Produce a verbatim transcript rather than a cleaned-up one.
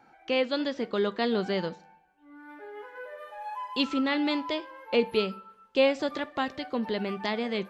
que es donde se colocan los dedos. Y finalmente, el pie, que es otra parte complementaria del